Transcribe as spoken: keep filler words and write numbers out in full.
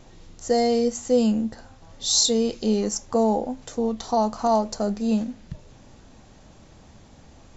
They think she is going to talk out again.